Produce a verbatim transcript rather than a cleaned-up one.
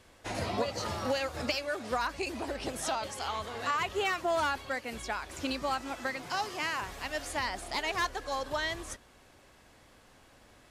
Which were, they were rocking Birkenstocks all the way. I can't pull off Birkenstocks. Can you pull off Birkenstocks? Oh yeah, I'm obsessed. And I have the gold ones.